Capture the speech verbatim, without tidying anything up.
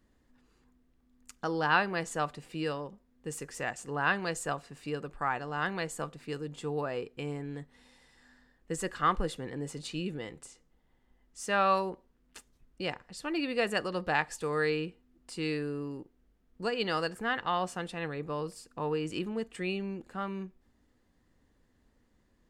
allowing myself to feel the success, allowing myself to feel the pride, allowing myself to feel the joy in this accomplishment and this achievement. So yeah, I just want to give you guys that little backstory to let you know that it's not all sunshine and rainbows always. Even with dream come